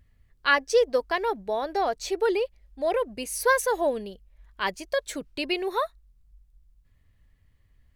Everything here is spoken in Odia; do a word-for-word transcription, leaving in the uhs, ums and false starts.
ଆଜି ଦୋକାନ ବନ୍ଦ ଅଛି ବୋଲି ମୋର ବିଶ୍ୱାସ ହଉନି! ଆଜି ତ ଛୁଟି ବି ନୁହଁ!